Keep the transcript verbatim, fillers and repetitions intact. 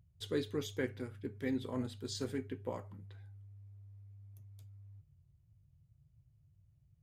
Space perspective depends on a specific department.